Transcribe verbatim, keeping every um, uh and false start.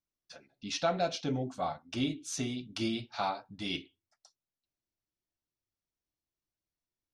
Die Standardstimmung war G C G H D.